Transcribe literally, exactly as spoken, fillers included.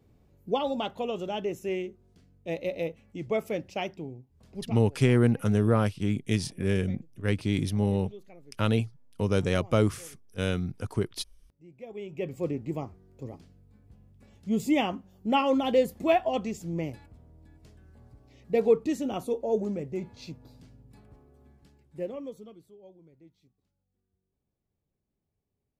One woman called us the other day say uh, uh, uh, your boyfriend tried to put more Kieran, and the Reiki is um, Reiki is more Annie, although they are both um, equipped. The girl we get before they give him to them. You see him now. Now they spoil all these men. They go teaching us so all women they cheap. They don't know so not be so all women they cheap.